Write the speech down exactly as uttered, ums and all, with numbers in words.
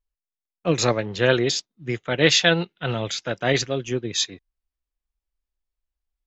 Els evangelis difereixen en els detalls del judici.